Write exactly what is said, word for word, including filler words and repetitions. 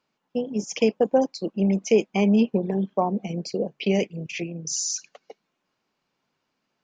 He is capable to imitate any human form and to appear in dreams.